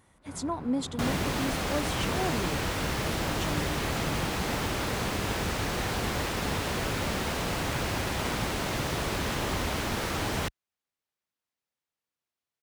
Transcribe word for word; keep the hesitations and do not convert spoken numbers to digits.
It's not Mister Nickerby's voice, surely.